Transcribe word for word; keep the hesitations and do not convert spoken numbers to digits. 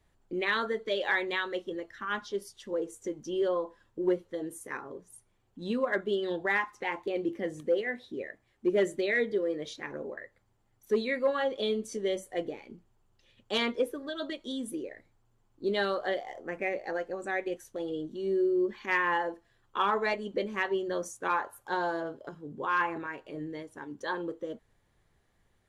now that they are now making the conscious choice to deal with themselves, you are being wrapped back in because they're here, because they're doing the shadow work. So you're going into this again. And it's a little bit easier. You know, uh, like I like I was already explaining, you have already been having those thoughts of, oh, why am I in this? I'm done with it.